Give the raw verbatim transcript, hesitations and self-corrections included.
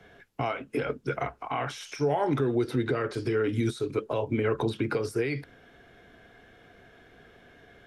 uh, are stronger with regard to their use of, of miracles because they